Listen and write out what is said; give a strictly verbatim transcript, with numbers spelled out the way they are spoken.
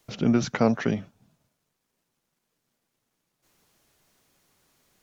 in this country.